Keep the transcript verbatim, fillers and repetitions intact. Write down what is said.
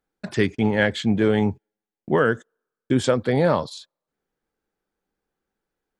taking action, doing work, do something else.